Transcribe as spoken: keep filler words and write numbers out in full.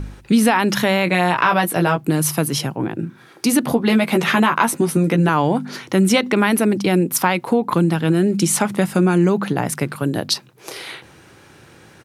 Visa-Anträge, Arbeitserlaubnis, Versicherungen. Diese Probleme kennt Hanna Asmussen genau, denn sie hat gemeinsam mit ihren zwei Co-Gründerinnen die Softwarefirma Localize gegründet.